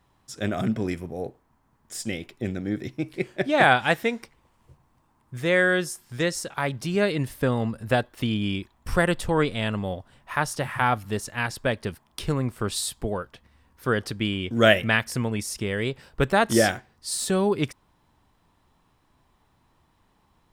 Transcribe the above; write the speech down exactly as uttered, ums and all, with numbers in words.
an unbelievable snake in the movie. Yeah, I think there's this idea in film that the predatory animal has to have this aspect of killing for sport for it to be right. maximally scary. But that's yeah. so... Ex-